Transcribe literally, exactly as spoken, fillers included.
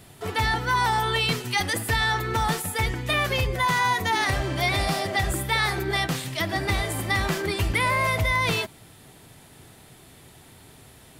Доволим, когда само се tebi nadam. Gde da stanem kada ne znam ni gde da idem.